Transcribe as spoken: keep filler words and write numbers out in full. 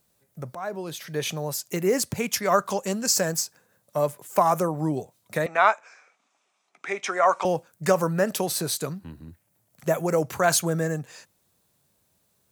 the Bible is traditionalist. It is patriarchal in the sense of father rule, okay? Not patriarchal governmental system mm-hmm. that would oppress women and